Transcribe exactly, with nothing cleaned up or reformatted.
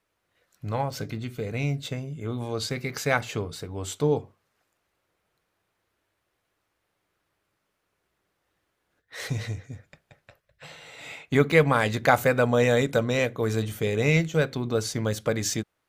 Nossa, que diferente, hein? Eu e você, o que que você achou? Você gostou? E o que mais? De café da manhã aí também é coisa diferente ou é tudo assim mais parecido?